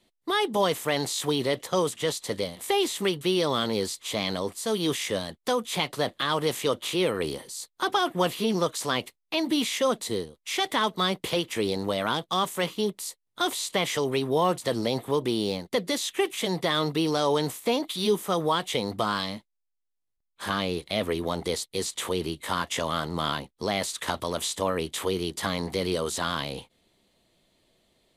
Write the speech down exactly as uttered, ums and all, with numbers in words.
My boyfriend Sweeter told just today face reveal on his channel, so you should. Go check that out if you're curious about what he looks like, and be sure to check out my Patreon where I offer heaps of special rewards. The link will be in the description down below, and thank you for watching. Bye. Hi everyone, this is Tweety Cacho. On my last couple of story Tweety Time videos I